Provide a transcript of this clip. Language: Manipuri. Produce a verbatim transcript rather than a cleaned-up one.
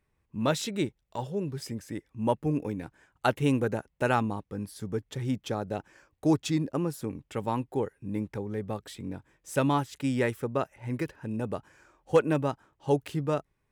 ꯃꯁꯤꯒꯤ ꯑꯍꯣꯡꯕꯁꯤꯡꯁꯤ ꯃꯄꯨꯡ ꯑꯣꯏꯅ ꯑꯊꯦꯡꯕꯗ ꯇꯔꯥꯃꯥꯄꯟ ꯁꯨꯕ ꯆꯍꯤꯆꯥꯗ ꯀꯣꯆꯤꯟ ꯑꯃꯁꯨꯡ ꯇ꯭ꯔꯥꯚꯥꯟꯀꯣꯔ ꯅꯤꯡꯊꯧ ꯂꯩꯕꯥꯛꯁꯤꯡꯅ ꯁꯃꯥꯖꯀꯤ ꯌꯥꯏꯐꯕ ꯍꯦꯟꯒꯠꯍꯟꯅꯕ ꯍꯣꯠꯅꯕ ꯍꯧꯈꯤꯕ